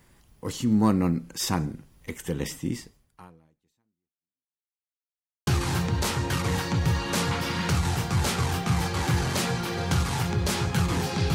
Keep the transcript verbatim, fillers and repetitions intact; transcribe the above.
όχι μόνο σαν εκτελεστής, αλλά